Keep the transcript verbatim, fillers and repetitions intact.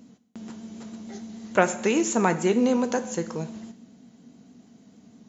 простые самодельные мотоциклы